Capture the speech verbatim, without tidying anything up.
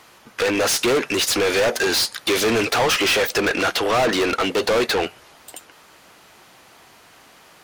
Wenn das Geld nichts mehr wert ist, gewinnen Tauschgeschäfte mit Naturalien an Bedeutung.